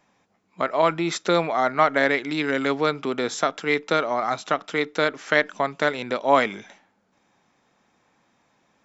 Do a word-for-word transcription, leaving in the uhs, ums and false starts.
But all these term are not directly relevant to the saturated or unsaturated fat content in the oil